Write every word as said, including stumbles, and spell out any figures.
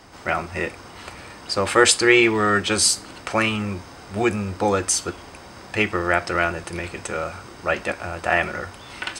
round hit. So first three were just plain wooden bullets with paper wrapped around it to make it to a right di uh, diameter.